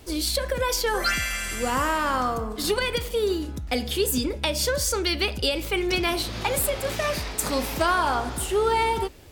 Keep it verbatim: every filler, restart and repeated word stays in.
Du chocolat chaud. Waouh. Jouet de fille. Elle cuisine, elle change son bébé et elle fait le ménage. Elle sait tout faire. Trop fort. Jouet de